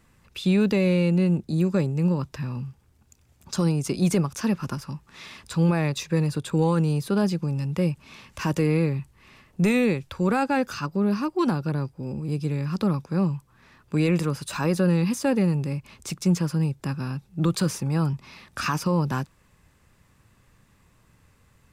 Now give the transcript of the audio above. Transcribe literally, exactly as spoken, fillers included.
비유되는 이유가 있는 것 같아요. 저는 이제 이제 막 차례받아서 정말 주변에서 조언이 쏟아지고 있는데 다들 늘 돌아갈 각오를 하고 나가라고 얘기를 하더라고요. 뭐 예를 들어서 좌회전을 했어야 되는데 직진 차선에 있다가 놓쳤으면 가서 나